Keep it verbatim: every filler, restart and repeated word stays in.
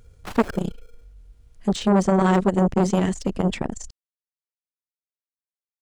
perfectly, and she was alive with enthusiastic interest.